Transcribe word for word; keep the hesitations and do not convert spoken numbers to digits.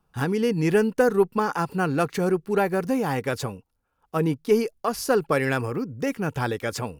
हामीले निरन्तर रूपमा आफ्ना लक्ष्यहरू पुरा गर्दै आएका छौँ अनि केही असल परिणामहरू देख्न थालेका छौँ।